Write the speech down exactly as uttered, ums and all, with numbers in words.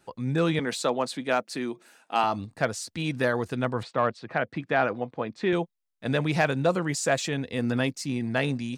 a million or so once we got to um, kind of speed there with the number of starts. It kind of peaked out at one point two. And then we had another recession in the nineteen ninety